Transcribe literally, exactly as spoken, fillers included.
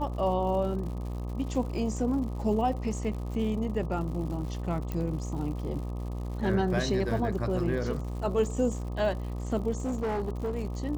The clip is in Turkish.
aaa, birçok insanın kolay pes ettiğini de ben buradan çıkartıyorum sanki. Evet, Hemen bir şey bence de öyle, yapamadıkları için, katılıyorum. sabırsız evet, sabırsız da oldukları için